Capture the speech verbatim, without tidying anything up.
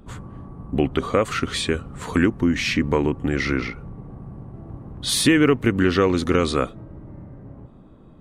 бултыхавшихся в хлюпающей болотной жиже. С севера приближалась гроза.